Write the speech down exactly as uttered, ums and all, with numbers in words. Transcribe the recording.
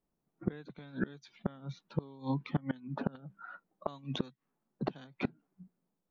Ratkin refers to Kmenter on the attack.